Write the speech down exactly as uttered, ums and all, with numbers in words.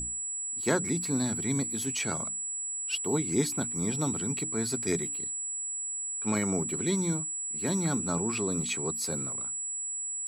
Я длительное время изучала, что есть на книжном рынке по эзотерике. К моему удивлению, я не обнаружила ничего ценного.